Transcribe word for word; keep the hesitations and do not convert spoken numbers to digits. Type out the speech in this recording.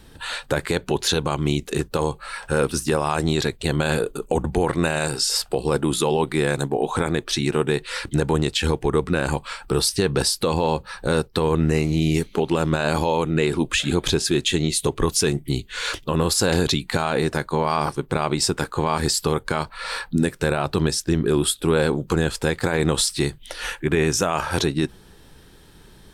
tak je potřeba mít i to vzdělání, řekněme, odborné z pohledu zoologie nebo ochrany přírody nebo něčeho podobného. Prostě bez toho to není podle mého nejhlubšího přesvědčení stoprocentní. Ono se říká i taková, vypráví se taková historka, která to, myslím, ilustruje úplně v té krajnosti, kdy za ředit